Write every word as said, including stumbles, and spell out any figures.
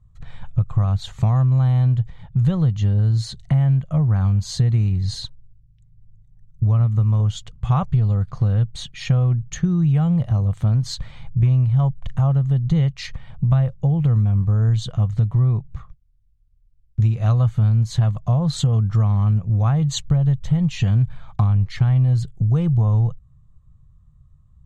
across farmland, villages, and around cities. One of the most popular clips showed two young elephants being helped out of a ditch by older members of the group. The elephants have also drawn widespread attention on China's Weibo